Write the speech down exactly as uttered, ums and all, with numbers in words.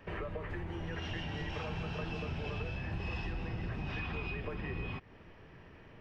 За последние несколько дней в разных районах города заметны инфекционные потери.